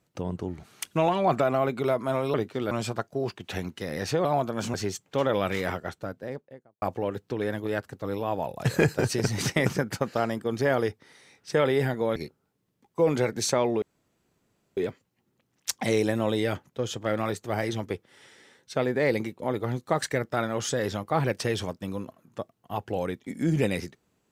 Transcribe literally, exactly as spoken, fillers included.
tuo on tullut? No lauantaina oli kyllä, meillä oli, oli kyllä noin sata kuusikymmentä henkeä ja se on lauantaina siis todella riehakasta, että eka aplodit tuli ennen kuin jätkät oli lavalla. Että siis, se, se, tota, niin kun se, oli, se oli ihan kuin konsertissa ollut ja eilen oli ja toissapäivänä oli sitten vähän isompi. Sä olit eilenkin, oliko nyt kaksi kertaa ne nousi seisoon, kahdet seisovat niin kuin aplodit yhden esityksen